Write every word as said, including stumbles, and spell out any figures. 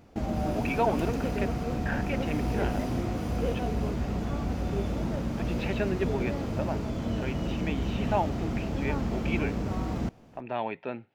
보기가 오늘은 그렇게 크게 재밌지는 않았어요. 눈치채셨는지 모르겠습니다만 저희 팀의 이 시사홍콩 퀴즈의 보기를 담당하고 있던